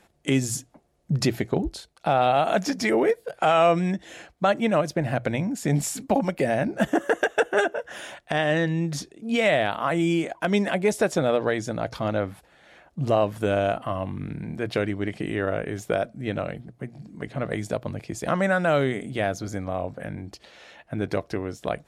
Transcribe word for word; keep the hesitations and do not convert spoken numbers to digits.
is difficult uh, to deal with. Um, but, you know, it's been happening since Paul McGann. And, yeah, I I mean, I guess that's another reason I kind of love the um, the Jodie Whittaker era is that, you know, we, we kind of eased up on the kissing. I mean, I know Yaz was in love and and the doctor was, like,